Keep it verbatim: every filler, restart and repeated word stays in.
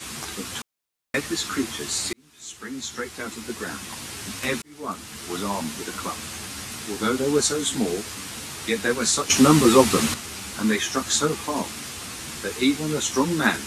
Headless creatures seemed to spring straight out of the ground, and every one was armed with a club. Although they were so small, yet there were such numbers of them, and they struck so hard, that even a strong man